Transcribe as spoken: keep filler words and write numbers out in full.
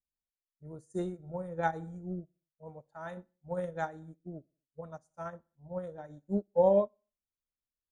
You will say, Mwen rayi ou, one more time, Mwen rayi ou, one last time, Mwen rayi ou, or